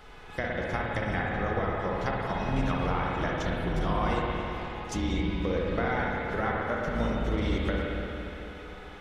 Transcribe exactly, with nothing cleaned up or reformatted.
การปะทะกันหนักระหว่างกองทัพของมินอองหลายและชันกุนน้อยจีนเปิดบ้านรับรัฐมนตรี